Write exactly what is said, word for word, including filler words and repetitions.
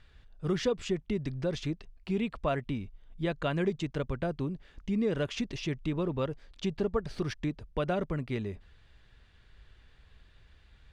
ऋषभ शेट्टी दिग्दर्शित किरीक पार्टी या कानडी चित्रपटातून तिने रक्षित शेट्टीबरोबर चित्रपटसृष्टीत पदार्पण केले.